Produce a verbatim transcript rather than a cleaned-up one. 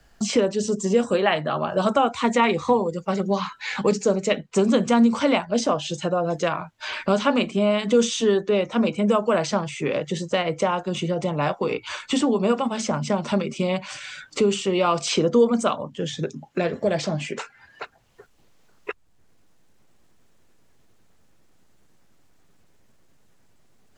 起了就是直接回来，你知道吗？然后到他家以后，我就发现哇，我就走了将整整将近快两个小时才到他家。然后他每天就是对他每天都要过来上学，就是在家跟学校这样来回，就是我没有办法想象他每天就是要起得多么早，就是来过来上学。